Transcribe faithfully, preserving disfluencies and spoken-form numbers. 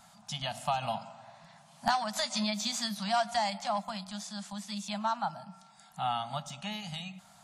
節日快樂。那我這幾年其實主要在教會就是服侍一些媽媽們。啊，我自己喺